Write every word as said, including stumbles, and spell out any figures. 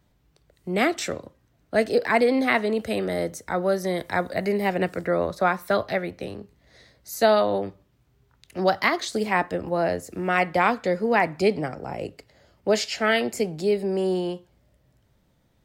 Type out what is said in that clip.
natural. Like, it, I didn't have any pain meds. I wasn't, I, I didn't have an epidural, so I felt everything. So what actually happened was my doctor, who I did not like, was trying to give me